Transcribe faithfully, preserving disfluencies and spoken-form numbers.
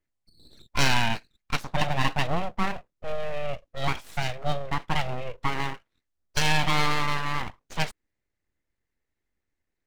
Eh, esa fue la primera pregunta. Mm, la segunda pregunta era...